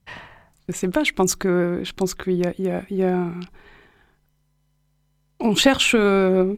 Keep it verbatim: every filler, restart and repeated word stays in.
Je sais pas, je pense que je pense qu'il y a, il y a, il y a... On cherche... Euh...